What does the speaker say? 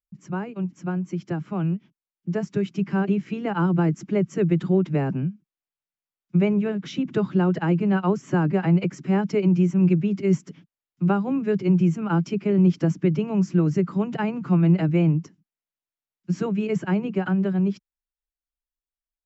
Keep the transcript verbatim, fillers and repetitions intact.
zweiundzwanzig davon, dass durch die K I viele Arbeitsplätze bedroht werden. Wenn Jörg Schieb doch laut eigener Aussage ein Experte in diesem Gebiet ist, warum wird in diesem Artikel nicht das bedingungslose Grundeinkommen erwähnt? So wie es einige andere nicht